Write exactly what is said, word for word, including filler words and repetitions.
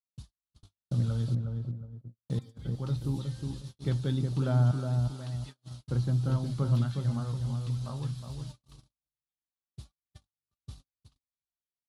También lo vi, también lo vi, también lo vi. Eh, ¿Recuerdas tú qué película presenta un personaje llamado Power? Power?